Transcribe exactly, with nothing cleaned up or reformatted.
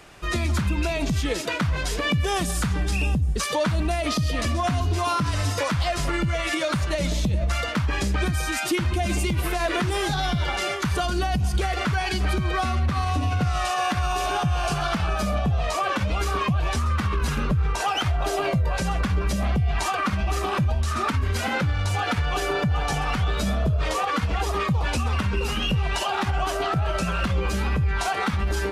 Things to mention. This is for the nation, worldwide, and for every radio station. This is T K Z family, so let's get ready to rumble.